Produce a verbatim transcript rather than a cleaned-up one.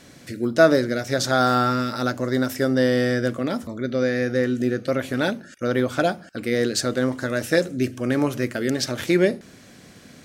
dificultades gracias a, a la coordinación de, del CONAF, en concreto de, del director regional, Rodrigo Jara, al que se lo tenemos que agradecer. Disponemos de camiones aljibe